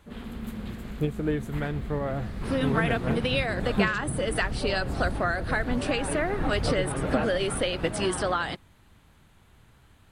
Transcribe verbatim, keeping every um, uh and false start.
Needs to leave some men for a flew right up right? into the air. The gas is actually a perfluorocarbon tracer, which is completely safe. It's used a lot.